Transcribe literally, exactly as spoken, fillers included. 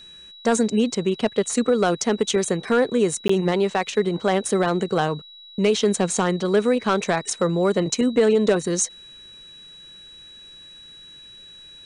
Doesn't need to be kept at super low temperatures and currently is being manufactured in plants around the globe. Nations have signed delivery contracts for more than two billion doses.